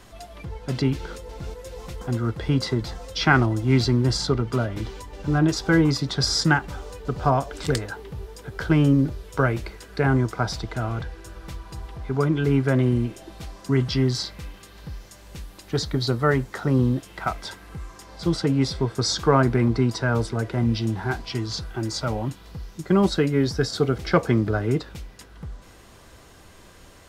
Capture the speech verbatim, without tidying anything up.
a deep and repeated channel using this sort of blade, and then it's very easy to snap the part clear. A clean break down your plasticard. It won't leave any ridges, just gives a very clean cut. It's also useful for scribing details like engine hatches and so on. You can also use this sort of chopping blade